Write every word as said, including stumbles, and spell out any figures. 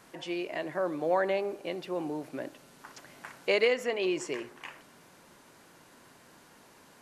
and her mourning into a movement. It isn't easy.